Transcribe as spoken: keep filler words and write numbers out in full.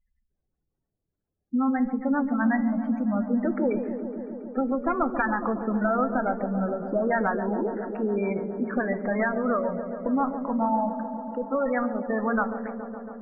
Un momentito, nos suena muchísimo. Siento que pues estamos tan acostumbrados a la tecnología y a la luz que, híjole, estaría duro. ¿Cómo, cómo, qué podríamos hacer? Bueno,